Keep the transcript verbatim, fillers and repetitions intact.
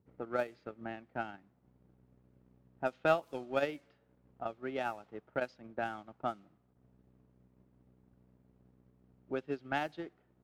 the race of mankind have felt the weight of reality pressing down upon them. With his magic